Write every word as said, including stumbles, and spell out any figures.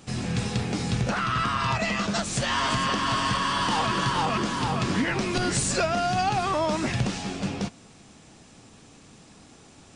Out in the sun, in the sun.